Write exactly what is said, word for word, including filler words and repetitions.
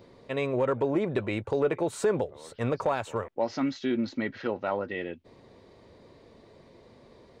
what are believed to be political symbols in the classroom. While some students may feel validated